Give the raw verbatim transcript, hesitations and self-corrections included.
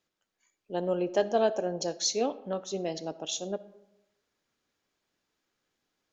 La nul·litat de la transacció no eximeix la persona